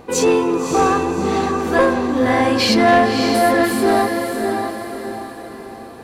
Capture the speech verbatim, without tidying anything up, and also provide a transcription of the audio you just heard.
情话风来生。